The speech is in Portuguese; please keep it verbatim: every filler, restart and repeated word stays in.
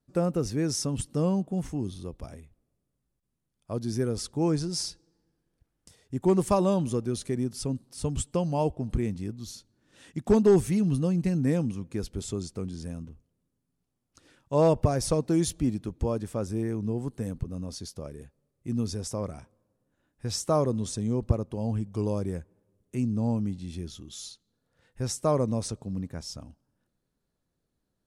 Tantas vezes somos tão confusos, ó Pai, ao dizer as coisas, e quando falamos, ó Deus querido, somos tão mal compreendidos, e quando ouvimos, não entendemos o que as pessoas estão dizendo. Ó Pai, só o Teu Espírito pode fazer um novo tempo na nossa história e nos restaurar. Restaura-nos, Senhor, para a Tua honra e glória, em nome de Jesus. Restaura a nossa comunicação.